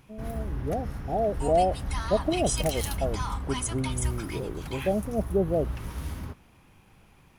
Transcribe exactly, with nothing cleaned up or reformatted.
Yeah, alright, well, that's pretty much covered parts. Did we, uh, was there anything else you guys, like,